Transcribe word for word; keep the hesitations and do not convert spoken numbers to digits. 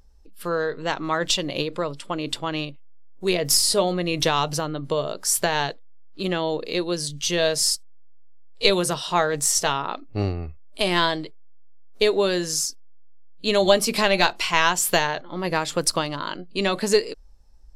For that March and April of twenty twenty, we had so many jobs on the books that, you know, it was just, it was a hard stop. Mm. And it was, you know, once you kind of got past that, oh my gosh, what's going on? You know, because it,